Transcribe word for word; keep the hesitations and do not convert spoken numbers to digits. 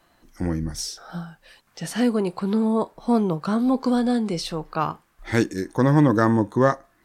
思います。はい、じゃあ最後にこの本の眼目は何でしょうか？はい、この本の眼目は